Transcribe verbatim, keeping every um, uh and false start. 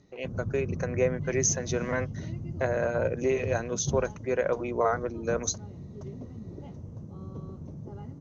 امبابي اللي كان جاي من باريس سان جيرمان، آه ليه يعني اسطوره كبيره قوي وعامل مست...